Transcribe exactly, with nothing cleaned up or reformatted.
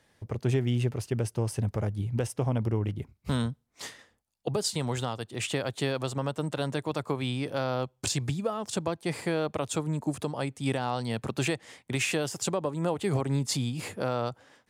protože ví, že prostě bez toho si neporadí. Bez toho nebudou lidi. Hmm. Obecně možná teď ještě, ať vezmeme ten trend jako takový, e, přibývá třeba těch pracovníků v tom í té reálně, protože když se třeba bavíme o těch hornících, e,